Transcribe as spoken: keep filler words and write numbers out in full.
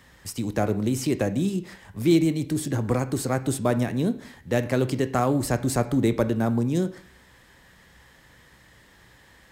Di utara Malaysia tadi, varian itu sudah beratus-ratus banyaknya, dan kalau kita tahu satu-satu daripada namanya,